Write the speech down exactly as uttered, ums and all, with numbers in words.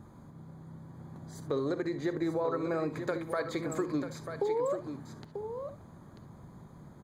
Splibbity jibbity watermelon, Kentucky Fried Chicken, Fruit Loops. Fried Chicken, Fruit Loops.